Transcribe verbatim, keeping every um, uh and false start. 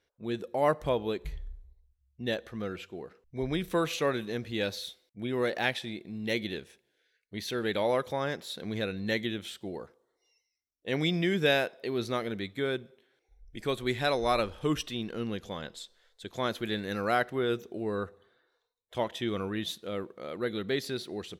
with our public Net Promoter Score. When we first started N P S, we were actually negative. We surveyed all our clients, and we had a negative score. And we knew that it was not going to be good because we had a lot of hosting-only clients. So clients we didn't interact with or talk to on a, re- uh, a regular basis or su-